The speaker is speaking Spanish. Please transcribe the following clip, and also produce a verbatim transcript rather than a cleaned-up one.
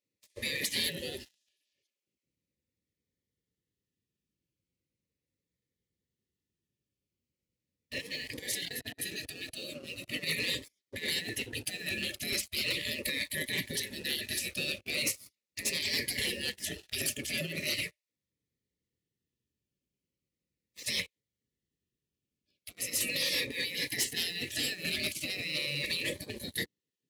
Es una bebida que está hecha de una mezcla de vino con coca.